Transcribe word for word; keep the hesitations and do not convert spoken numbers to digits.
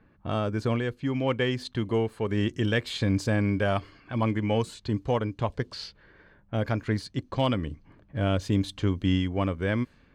Uh, there's only a few more days to go for the elections, and uh, among the most important topics, uh, country's economy uh, seems to be one of them.